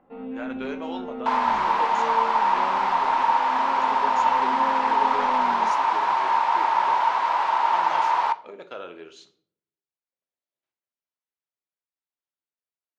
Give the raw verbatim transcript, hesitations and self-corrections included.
Yani dövme olmadan anlarsın. Öyle karar verirsin.